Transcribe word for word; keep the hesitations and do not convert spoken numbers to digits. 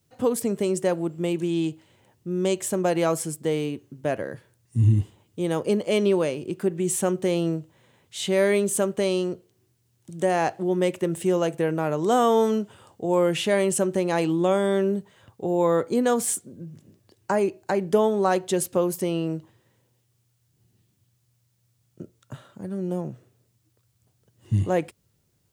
posting things that would maybe make somebody else's day better. Mm-hmm. You know, in any way. It could be something, sharing something that will make them feel like they're not alone, or sharing something I learned, or, you know, I I don't like just posting, I don't know, hmm. like